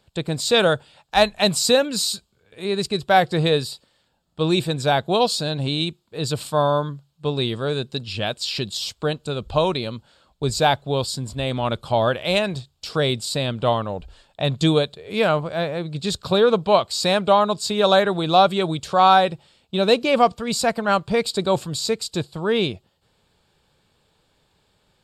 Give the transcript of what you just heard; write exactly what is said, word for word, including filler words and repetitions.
to consider. And and Sims, this gets back to his belief in Zach Wilson. He is a firm believer that the Jets should sprint to the podium with Zach Wilson's name on a card and trade Sam Darnold and do it, you know, just clear the book. Sam Darnold, see you later. We love you. We tried. You know, they gave up three second-round picks to go from six to three.